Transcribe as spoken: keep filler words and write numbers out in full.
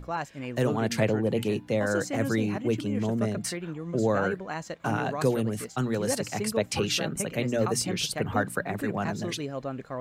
I don't want to try to litigate their every waking moment or uh, go in with unrealistic expectations. Like, I know this year's just been hard for everyone, and there's